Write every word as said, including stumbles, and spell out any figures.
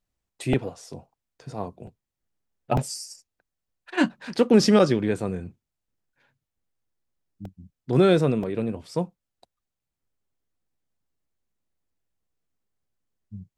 뒤에 받았어. 퇴사하고. 아, 조금 심하지 우리 회사는. 음. 너네 회사는 막 이런 일 없어? 음.